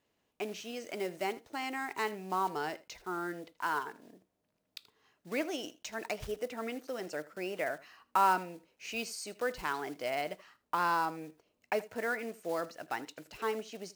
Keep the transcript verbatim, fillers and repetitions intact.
and she's an event planner and mama turned, um, really turned, I hate the term influencer, creator. Um, she's super talented. Um, I've put her in Forbes a bunch of times. She was